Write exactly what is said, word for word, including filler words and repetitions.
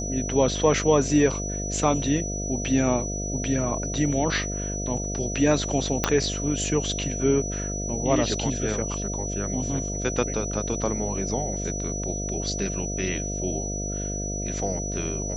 Il doit soit choisir samedi ou bien, ou bien dimanche, donc pour bien se concentrer sur, sur ce qu'il veut, donc Oui, voilà, je ce qu'il veut confirme, faire. je confirme en fait. Mhm. En fait, tu Oui. as, totalement raison. En fait, pour, pour se développer, il faut, il faut en te-